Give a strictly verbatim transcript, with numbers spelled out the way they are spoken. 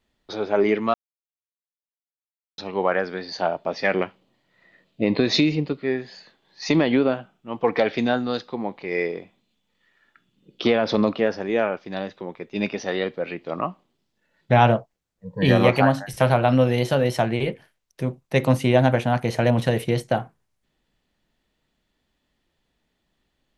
O sea, salir más, salgo varias veces a pasearla. Entonces sí, siento que es, sí me ayuda, ¿no? Porque al final no es como que quieras o no quieras salir, al final es como que tiene que salir el perrito, ¿no? Claro. Entonces ya Y lo ya que hemos, saca. estás hablando de eso, de salir, ¿tú te consideras una persona que sale mucho de fiesta?